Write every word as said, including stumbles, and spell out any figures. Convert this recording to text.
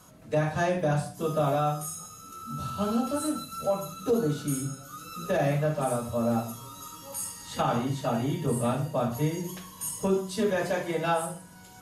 দেখায় ব্যস্ত তারা, ভাড়া তাদের বড্ড বেশি, দেয় না তারা ধরা। সারি সারি দোকান পাঠে হচ্ছে বেচা কেনা,